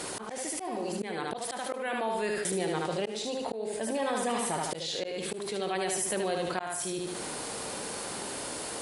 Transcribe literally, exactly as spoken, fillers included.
systemu i zmiana podstaw programowych, zmiana podręczników, zmiana zasad też i funkcjonowania systemu edukacji.